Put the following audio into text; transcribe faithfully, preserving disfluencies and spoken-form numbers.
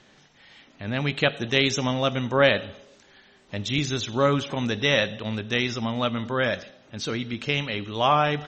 And then we kept the days of unleavened bread. And Jesus rose from the dead on the days of unleavened bread. And so he became a live